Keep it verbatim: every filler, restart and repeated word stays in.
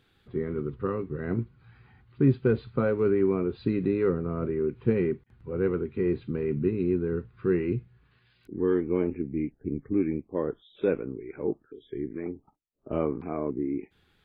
At the end of the program, please specify whether you want a C D or an audio tape. Whatever the case may be, they're free. We're going to be concluding part seven, we hope, this evening, of how the